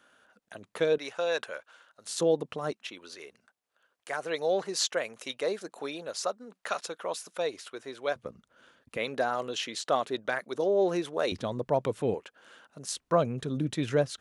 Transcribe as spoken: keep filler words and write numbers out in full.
And Curdie heard her, and saw the plight she was in. Gathering all his strength, he gave the queen a sudden cut across the face with his weapon, came down as she started back with all his weight on the proper foot, and sprung to Looty's rescue.